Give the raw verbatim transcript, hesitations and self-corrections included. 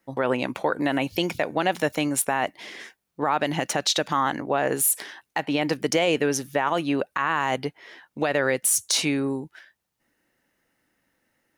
really important. And I think that one of the things that Robin had touched upon was, at the end of the day, those value add, whether it's to